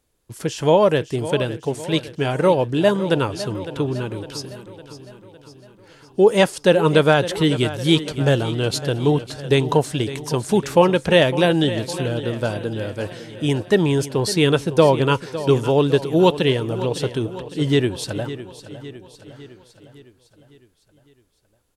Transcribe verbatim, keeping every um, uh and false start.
försvaret inför den konflikt med arabländerna som tornade upp sig. Och efter andra världskriget gick Mellanöstern mot den konflikt som fortfarande präglar nyhetsflöden världen över. Inte minst de senaste dagarna då våldet återigen har blossat upp i Jerusalem.